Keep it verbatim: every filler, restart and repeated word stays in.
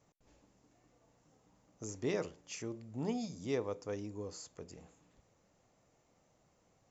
сбер чудны ева твои господи